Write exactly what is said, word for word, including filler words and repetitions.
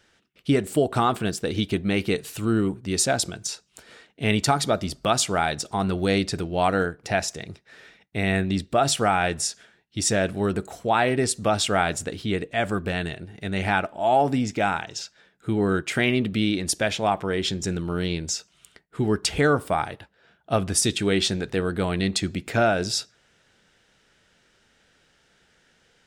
he had full confidence that he could make it through the assessments. And he talks about these bus rides on the way to the water testing. And these bus rides, he said, were the quietest bus rides that he had ever been in. And they had all these guys who were training to be in special operations in the Marines who were terrified of the situation that they were going into because